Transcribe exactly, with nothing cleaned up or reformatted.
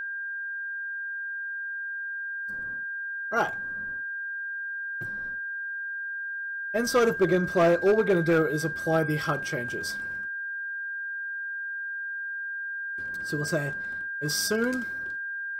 Alright. Inside of begin play, all we're going to do is apply the H U D changes. So we'll say, as soon